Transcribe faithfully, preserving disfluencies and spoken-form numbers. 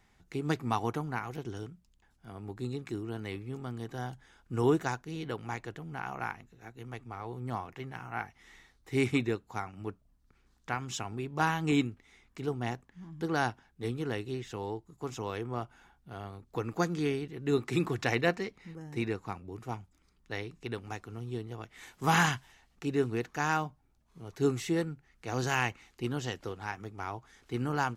cái mạch máu trong não rất lớn. À, một cái nghiên cứu là nếu như mà người ta nối các cái động mạch ở trong não lại, các cái mạch máu nhỏ trên não lại, thì được khoảng một trăm sáu mươi ba nghìn ki lô mét. Ừ. Tức là nếu như lấy cái số con số ấy mà uh, quấn quanh cái đường kính của trái đất ấy, vâng. thì được khoảng bốn vòng. Đấy, cái động mạch của nó nhiều như vậy. Và cái đường huyết cao thường xuyên kéo dài thì nó sẽ tổn hại mạch máu, thì nó làm